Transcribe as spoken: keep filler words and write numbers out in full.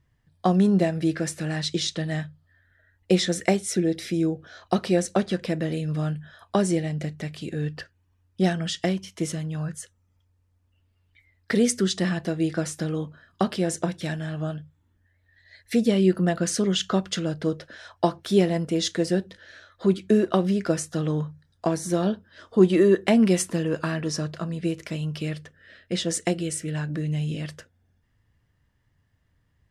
a minden vigasztalás Istene, és az egyszülött fiú, aki az atya kebelén van, az jelentette ki őt. János egy tizennyolc. Krisztus tehát a vigasztaló, aki az atyánál van. Figyeljük meg a szoros kapcsolatot a kijelentés között, hogy ő a vigasztaló, azzal, hogy ő engesztelő áldozat a mi vétkeinkért és az egész világ bűneiért.